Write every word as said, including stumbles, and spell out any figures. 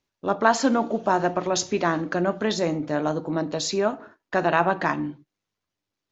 La plaça no ocupada per l'aspirant que no presente la documentació quedarà vacant.